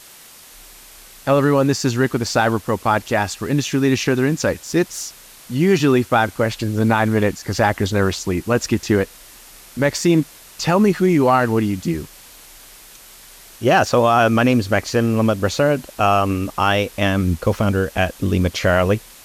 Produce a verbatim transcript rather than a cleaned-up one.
Hello, everyone. This is Rick with the CyberPro podcast, where industry leaders share their insights. It's usually five questions in nine minutes because hackers never sleep. Let's get to it. Maxime, tell me who you are and what do you do? Yeah, so uh, my name is Maxime Lemaitre-Brassard. Um, I am co-founder at Lima Charlie.